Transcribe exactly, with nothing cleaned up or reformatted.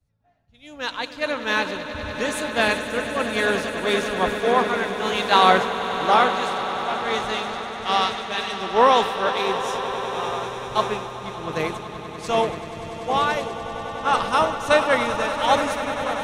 Can you imagine? I can't imagine this event, thirty-one years, raised over four hundred million dollars, largest fundraising uh, event in the world for AIDS, uh, helping people with AIDS. So why, how, how excited are you that all these people are